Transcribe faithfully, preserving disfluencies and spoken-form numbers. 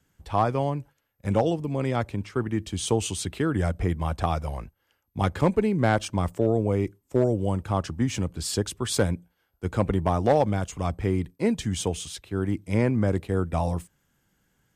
tithe on, and all of the money I contributed to Social Security I paid my tithe on. My company matched my four oh one contribution up to six percent. The company by law matched what I paid into Social Security and Medicare dollar